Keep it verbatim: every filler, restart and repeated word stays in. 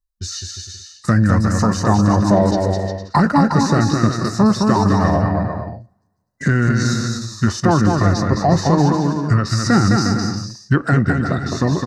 Then you're the first domino falls. I got the sense that the first domino is your starting place, but also, in a sense, your ending place. So